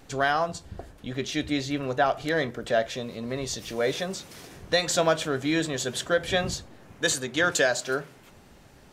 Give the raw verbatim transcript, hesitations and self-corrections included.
rounds. You could shoot these even without hearing protection in many situations. Thanks so much for your views and your subscriptions. This is the Gear Tester.